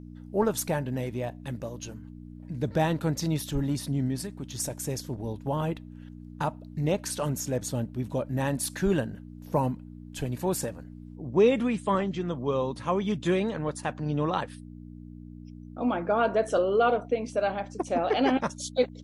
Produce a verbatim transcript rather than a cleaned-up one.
all of Scandinavia and Belgium. The band continues to release new music, which is successful worldwide. Up next on Slepswand, we've got Nance Coolen from twenty-four seven. Where do we find you in the world? How are you doing and what's happening in your life? Oh my God, that's a lot of things that I have to tell. And I have to say,